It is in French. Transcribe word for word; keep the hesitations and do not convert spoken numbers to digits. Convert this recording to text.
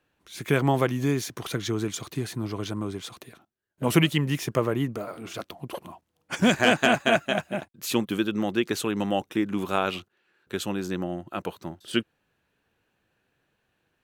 C'est clairement validé, c'est pour ça que j'ai osé le sortir, sinon j'aurais jamais osé le sortir. Donc celui qui me dit que c'est pas valide, bah, j'attends au tournant. Si on devait te demander quels sont les moments clés de l'ouvrage, quels sont les éléments importants? Ceux